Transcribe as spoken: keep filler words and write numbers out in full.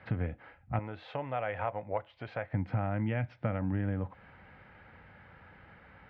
of it. And there's some that I haven't watched a second time yet that I'm really looking